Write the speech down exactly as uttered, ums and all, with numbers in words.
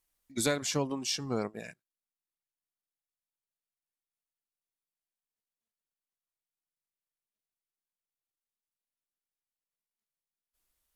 Güzel bir şey olduğunu düşünmüyorum yani.